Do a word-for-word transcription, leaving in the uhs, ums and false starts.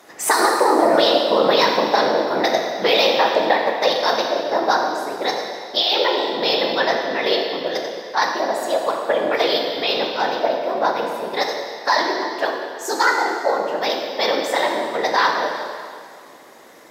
சமத்துவ உண்மையை கூர்மையாக தழுவி கொண்டது வேலையில்லா திண்டாட்டத்தை அதிகரிக்க வகை செய்கிறது. ஏழ்மையை மேலும் வளர்க்கும் நிலையை கொண்டுள்ளது. அத்தியாவசிய பொருட்களின் விலையை மேலும் அதிகரிக்க வகை செய்கிறது. கல்வி மற்றும் சுகாதாரம் போன்றவை பெரும் செலவு உள்ளதாக